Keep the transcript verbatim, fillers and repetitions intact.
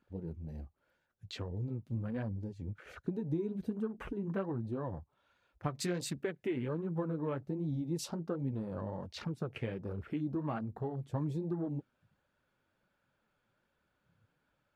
버렸네요. 그렇죠. 오늘뿐만이 아닙니다 지금. 근데 내일부터는 좀 풀린다 그러죠. 박지현 씨 백대 연휴 보내고 왔더니 일이 산더미네요. 참석해야 될 회의도 많고 점심도 못